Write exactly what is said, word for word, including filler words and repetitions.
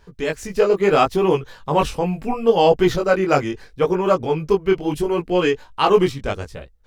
Taxi চালকের আচরণ আমার সম্পূর্ণ অপেশাদারী লাগে যখন ওরা গন্তব্যে পৌঁছনোর পরে আরও বেশি টাকা চায়।